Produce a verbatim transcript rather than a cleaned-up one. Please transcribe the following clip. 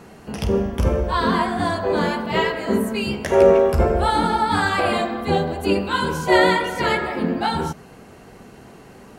I love my fabulous feet. Oh, I am filled with devotion. Shine in motion.